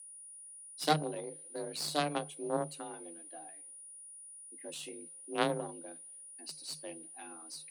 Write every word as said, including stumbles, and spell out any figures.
Suddenly, there is so much more time in a day because she no longer has to spend hours